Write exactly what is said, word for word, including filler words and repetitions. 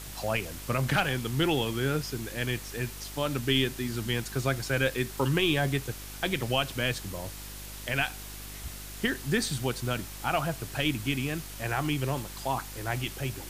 plan, but I'm kind of in the middle of this, and, and it's it's fun to be at these events because, like I said, it, for me, I get to I get to watch basketball, and I here this is what's nutty. I don't have to pay to get in, and I'm even on the clock, and I get paid to